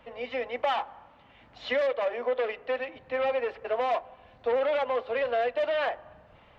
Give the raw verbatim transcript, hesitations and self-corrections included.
にじゅうにパーセント しようということを言ってる、言ってるわけですけども、ところがもうそれが成り立たない。